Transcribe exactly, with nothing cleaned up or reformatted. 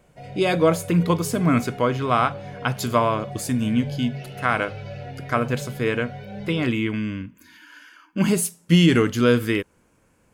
E agora você tem toda semana, você pode ir lá ativar o sininho que, cara, cada terça-feira tem ali um, um respiro de leveza.